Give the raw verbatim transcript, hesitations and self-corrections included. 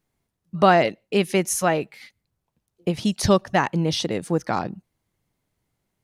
But if it's like, if he took that initiative with God,